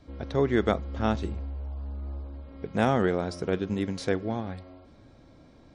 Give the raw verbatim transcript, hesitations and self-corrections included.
I told you about the party, but now I realize that I didn't even say why.